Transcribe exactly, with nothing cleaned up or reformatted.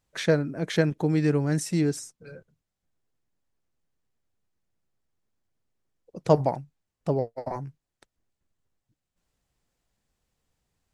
اكشن اكشن كوميدي رومانسي بس. طبعا. طبعا.